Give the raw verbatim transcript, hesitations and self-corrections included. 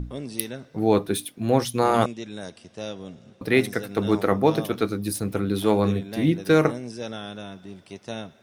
Вот, то есть можно смотреть, как это будет работать, вот этот децентрализованный Twitter.